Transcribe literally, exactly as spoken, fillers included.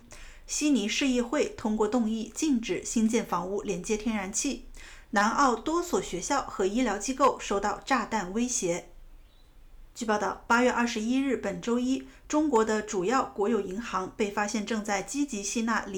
悉尼市议会通过动议禁止新建房屋连接天然气。南澳多所学校和医疗机构受到炸弹威胁。据报道，八月二十一日本周一，中国的主要国有银行被发现正在积极吸纳